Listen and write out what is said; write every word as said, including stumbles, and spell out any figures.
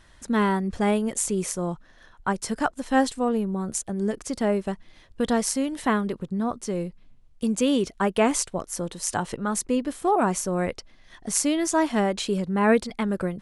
Man playing at seesaw. I took up the first volume once and looked it over, but I soon found it would not do. Indeed, I guessed what sort of stuff it must be before I saw it. As soon as I heard she had married an emigrant,